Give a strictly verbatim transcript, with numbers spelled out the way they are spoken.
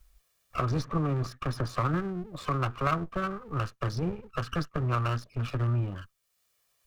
Els instruments que se sonen són la flauta, l'espasí, les castanyoles i la xeremia.